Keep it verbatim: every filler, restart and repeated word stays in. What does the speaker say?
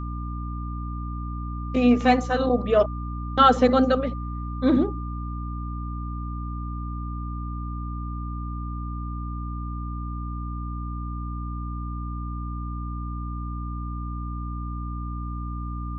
Sì, senza dubbio. No, secondo me. Mhm.